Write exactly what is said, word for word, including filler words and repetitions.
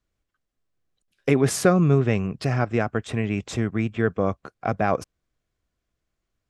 It was so moving to have the opportunity to read your book about